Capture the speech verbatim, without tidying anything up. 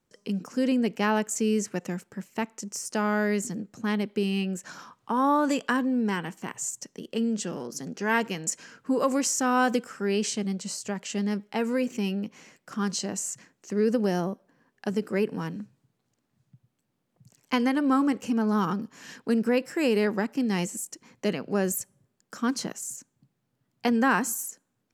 including the galaxies with their perfected stars and planet beings, all the unmanifest, the angels and dragons who oversaw the creation and destruction of everything conscious through the will of the Great One. And then a moment came along when Great Creator recognized that it was conscious, and thus